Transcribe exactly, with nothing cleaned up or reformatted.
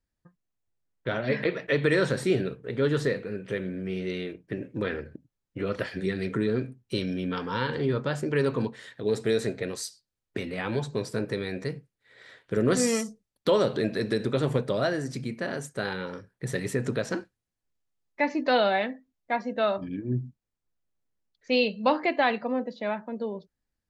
Claro, hay, hay, hay periodos así, ¿no? Yo, yo sé, entre mi, en- bueno, yo también me incluyo, y mi mamá y mi papá siempre han ido como algunos periodos en que nos peleamos constantemente, pero no Mm, es todo. En, en- en tu caso fue toda desde chiquita hasta que saliste de tu casa. casi todo, ¿eh? Casi todo. Mm. Sí, ¿vos qué tal? ¿Cómo te llevas con tus?